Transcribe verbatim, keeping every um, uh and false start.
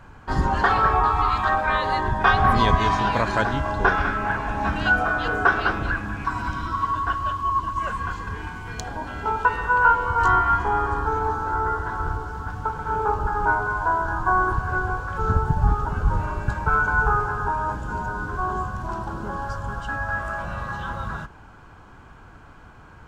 Нет, если проходить, то...